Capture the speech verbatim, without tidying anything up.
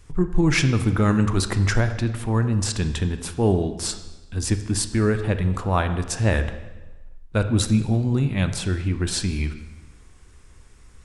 upper portion of the garment was contracted for an instant in its folds, as if the spirit had inclined its head. That was the only answer he received.